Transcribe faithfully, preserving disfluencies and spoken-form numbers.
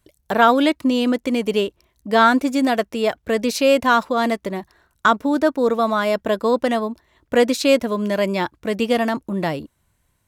Rowlatt നിയമത്തിനെതിരെ ഗാന്ധിജി നടത്തിയ പ്രതിഷേധാഹ്വാനത്തിന് അഭൂതപൂർവമായ പ്രകോപനവും പ്രതിഷേധവും നിറഞ്ഞ പ്രതികരണം ഉണ്ടായി.